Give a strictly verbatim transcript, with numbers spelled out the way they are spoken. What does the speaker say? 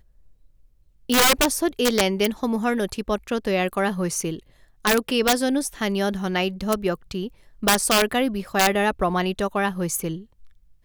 ইয়াৰ পাছত এই লেনদেনসমূহৰ নথিপত্ৰ তৈয়াৰ কৰা হৈছিল আৰু কেইবাজনো স্থানীয় ধনাঢ্য ব্যক্তি বা চৰকাৰী বিষয়াৰ দ্বাৰা প্ৰমাণিত কৰা হৈছিল।